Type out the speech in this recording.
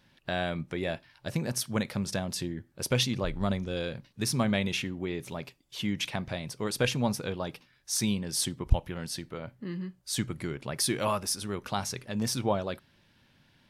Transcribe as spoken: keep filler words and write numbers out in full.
Um, but yeah, I think that's when it comes down to, especially like running the, this is my main issue with like huge campaigns, or especially ones that are like seen as super popular and super, mm-hmm. super good. Like, oh, this is a real classic. And this is why I like